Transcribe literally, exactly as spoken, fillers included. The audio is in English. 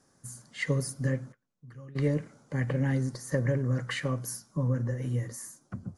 shows that Grolier patronized several workshops over the years.